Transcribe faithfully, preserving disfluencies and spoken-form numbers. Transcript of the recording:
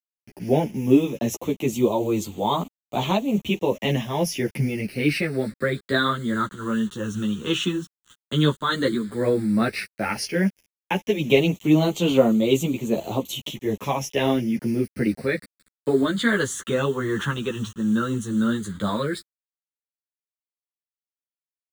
won't move as quick as you always want. But having people in-house, your communication won't break down. You're not going to run into as many issues. And you'll find that you'll grow much faster. At the beginning, freelancers are amazing because it helps you keep your costs down. You can move pretty quick. But once you're at a scale where you're trying to get into the millions and millions of dollars,